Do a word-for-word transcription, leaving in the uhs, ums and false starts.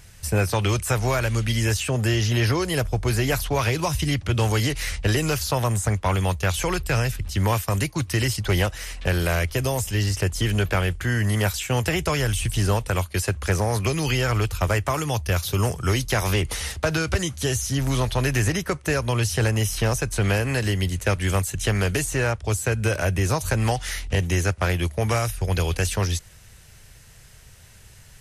Sénateur de Haute-Savoie à la mobilisation des Gilets jaunes, il a proposé hier soir à Édouard Philippe d'envoyer les neuf cent vingt-cinq parlementaires sur le terrain, effectivement, afin d'écouter les citoyens. La cadence législative ne permet plus une immersion territoriale suffisante, alors que cette présence doit nourrir le travail parlementaire, selon Loïc Hervé. Pas de panique si vous entendez des hélicoptères dans le ciel annécien cette semaine. Les militaires du vingt-septième B C A procèdent à des entraînements et des appareils de combat feront des rotations juste